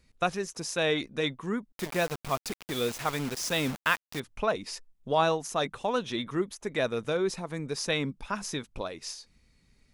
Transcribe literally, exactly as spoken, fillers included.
That is to say, they group together particulars having the same active place, while psychology groups together those having the same passive place.